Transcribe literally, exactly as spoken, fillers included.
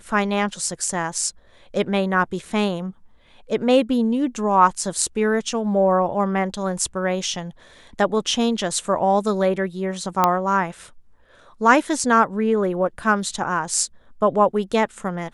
financial success. It may not be fame. It may be new draughts of spiritual, moral, or mental inspiration that will change us for all the later years of our life. Life is not really what comes to us, but what we get from it.